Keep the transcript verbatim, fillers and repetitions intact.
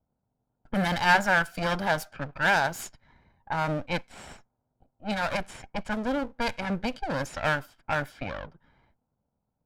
And then as our field has progressed, um, it's, you know, it's it's a little bit ambiguous, our our field.